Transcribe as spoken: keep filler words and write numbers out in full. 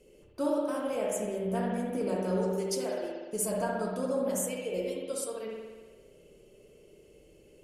Todd abre accidentalmente el ataúd de Cherry, desatando toda una serie de eventos sobre